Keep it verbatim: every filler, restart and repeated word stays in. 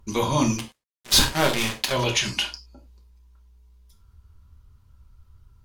Bahun is highly intelligent.